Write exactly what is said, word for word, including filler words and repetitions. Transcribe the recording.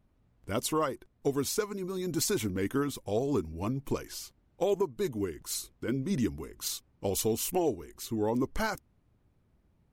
That's right. Over seventy million decision makers all in one place. All the big wigs, then medium wigs. Also small wigs who are on the path.